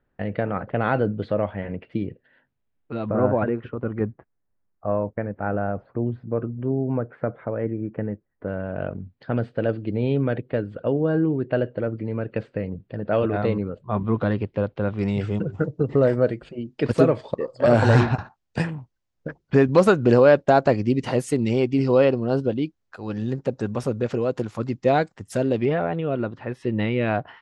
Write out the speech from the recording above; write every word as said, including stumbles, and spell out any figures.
يعني كان كان عدد بصراحة يعني كتير. لا برافو عليك، فخدت شاطر جدا. اه كانت على فلوس برضو، مكسب حوالي كانت آه، خمس تلاف جنيه مركز أول، وتلات تلاف جنيه مركز تاني، كانت أول يا وتاني بس. مبروك عليك ال تلات آلاف جنيه فين. الله يبارك فيك، بس اتصرف خلاص بقى في العيد. بتتبسط بالهواية بتاعتك دي؟ بتحس ان هي دي الهواية المناسبة ليك واللي انت بتتبسط بيها في الوقت الفاضي بتاعك تتسلى بيها يعني، ولا بتحس ان هي